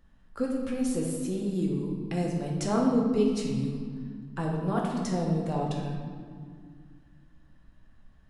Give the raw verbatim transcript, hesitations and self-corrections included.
Could the princess see you as my tongue would picture you, I would not return without her.